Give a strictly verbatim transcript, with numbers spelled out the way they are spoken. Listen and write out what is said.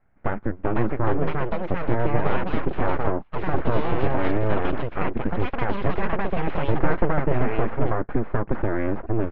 Two focus areas in the